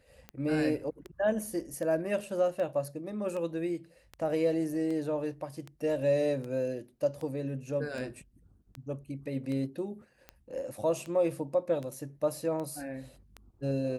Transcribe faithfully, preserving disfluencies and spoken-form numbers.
Mais Ouais. au final, c'est c'est la meilleure chose à faire parce que même aujourd'hui, tu as réalisé genre une partie de tes rêves, tu as trouvé le C'est job, vrai. tu, le job qui paye bien et tout. Euh, franchement, il faut pas perdre cette patience. Ouais.